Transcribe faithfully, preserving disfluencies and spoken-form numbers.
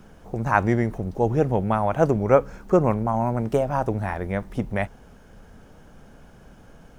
ผมถามจริงๆผมกลัวเพื่อนผมเมาถ้าสมมุติว่าเพื่อนผมเมาแล้วมันแก้ผ้าตรงหาอย่างเงี้ยผิดไหม